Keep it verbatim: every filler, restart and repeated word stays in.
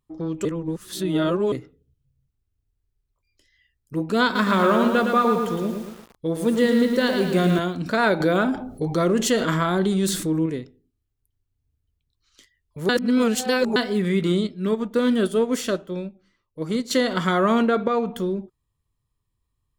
rufuso yarwo ruga aha roundabout ovuge mita igana nkaaga ogaruke ahari useful vuga ibiri n'obutonyezo bushatu ohiike aha roundabout